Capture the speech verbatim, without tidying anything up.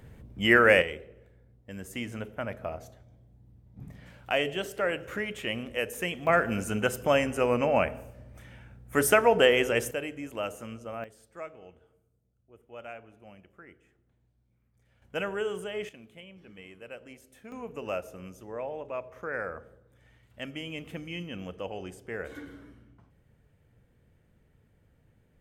Year A, in the season of Pentecost. I had just started preaching at Saint Martin's in Des Plaines, Illinois. For several days, I studied these lessons, and I struggled with what I was going to preach. Then a realization came to me that at least two of the lessons were all about prayer and being in communion with the Holy Spirit.